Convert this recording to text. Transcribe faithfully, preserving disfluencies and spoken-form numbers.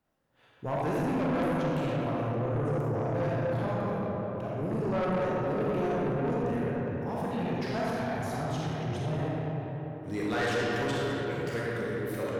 While visiting a refugee camp on the borders of Rwanda and Congo, Darwin learned that living together with there often had to trespass on strangers' land. The Elijah Costa, a technical fellow